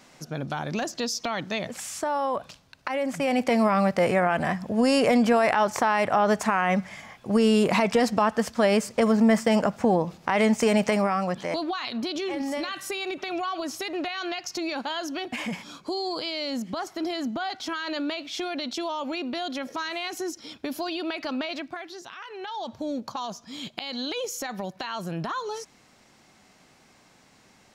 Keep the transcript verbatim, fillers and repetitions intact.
about it. Let's just start there. So I didn't see anything wrong with it, Your Honor. We enjoy outside all the time. We had just bought this place. It was missing a pool. I didn't see anything wrong with it. Well, why? Did you then, not see anything wrong with sitting down next to your husband who is busting his butt trying to make sure that you all rebuild your finances before you make a major purchase? I know a pool costs at least several thousand dollars.